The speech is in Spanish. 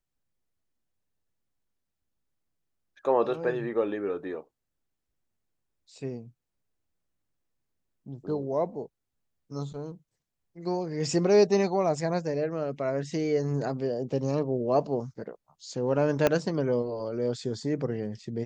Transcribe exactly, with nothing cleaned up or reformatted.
Es como todo Ay, específico el libro, tío. sí, qué Mm. guapo. No sé. Como que siempre había tenido como las ganas de leerme para ver si en- a- tenía algo guapo, pero seguramente ahora sí me lo leo sí o sí, porque si me